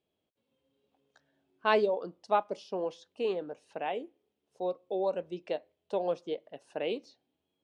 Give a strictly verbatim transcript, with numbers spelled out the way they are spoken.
Ha jo in twapersoans keamer frij foar oare wike tongersdei en freed?